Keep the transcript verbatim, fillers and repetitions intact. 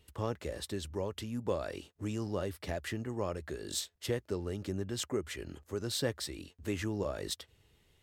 Podcast is brought to you by Real Life Captioned Eroticas. Check the link in the description for the sexy, visualized,